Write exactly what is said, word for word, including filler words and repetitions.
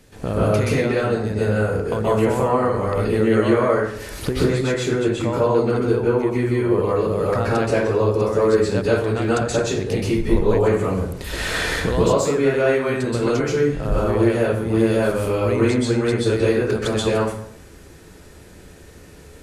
uh, came down in, in a, on your farm or in your yard, please make sure that you call the number that Bill will give you or, or contact the local authorities, and definitely do not touch it and keep people away from it. We'll also be evaluating the telemetry. Uh, we have, we have uh, reams and reams of data that comes down